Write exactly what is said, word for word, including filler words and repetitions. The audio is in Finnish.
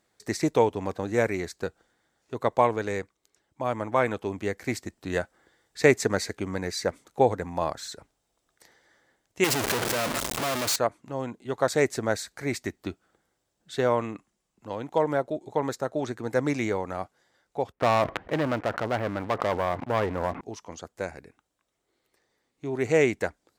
sitoutumaton järjestö, joka palvelee maailman vainotuimpia kristittyjä seitsemässäkymmenessä kohdemaassa. Tiesitkö, että maailmassa noin joka seitsemäs kristitty, se on noin kolmesataakuusikymmentä miljoonaa, kohtaa enemmän tai vähemmän vakavaa vainoa uskonsa tähden. Juuri heitä